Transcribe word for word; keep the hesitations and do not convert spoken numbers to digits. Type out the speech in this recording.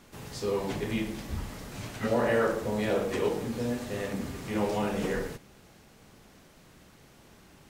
So if you, more air coming out of the open vent, and if you don't want any air